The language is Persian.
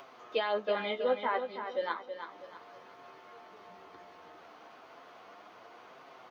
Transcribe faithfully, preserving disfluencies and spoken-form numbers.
که از دانشگاه تعطیل شدم.